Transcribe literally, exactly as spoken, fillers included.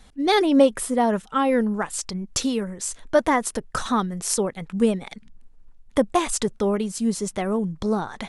Manny makes it out of iron rust and tears, but that's the common sort and women. The best authorities uses their own blood.